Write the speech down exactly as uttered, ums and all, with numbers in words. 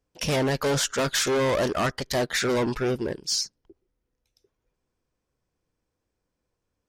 Mechanical, structural, and architectural improvements.